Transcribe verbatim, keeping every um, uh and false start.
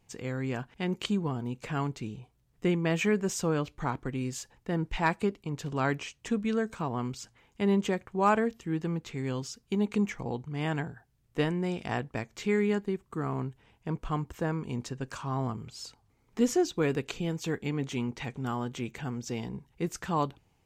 area and Kewaunee County. They measure the soil's properties, then pack it into large tubular columns and inject water through the materials in a controlled manner. Then they add bacteria they've grown and pump them into the columns. This is where the cancer imaging technology comes in. It's called